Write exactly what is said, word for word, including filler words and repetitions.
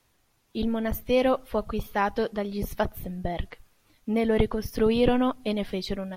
Il monastero fu acquistato dagli Schwarzenberg, ne lo ricostruirono e ne fecero una chiesa.